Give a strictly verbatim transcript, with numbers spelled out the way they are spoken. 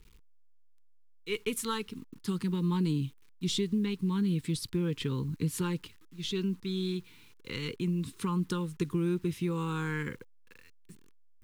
it, it's like talking about money. You shouldn't make money if you're spiritual. It's like you shouldn't be uh, in front of the group if you are